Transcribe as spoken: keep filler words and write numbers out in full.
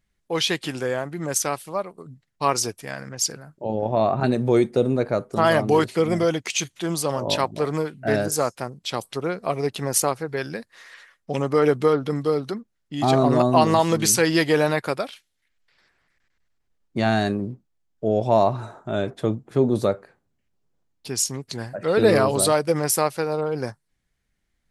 O şekilde yani bir mesafe var. Farz et yani mesela. Oha, hani boyutlarını da kattığın Aynen zaman diyorsun boyutlarını yani. böyle küçülttüğüm zaman Oha. çaplarını belli Evet. zaten çapları. Aradaki mesafe belli. Onu böyle böldüm böldüm. İyice Anladım anla- anladım anlamlı bir şimdi. sayıya gelene kadar. Yani oha. Evet, çok çok uzak. Kesinlikle. Öyle Aşırı ya uzak. uzayda mesafeler öyle.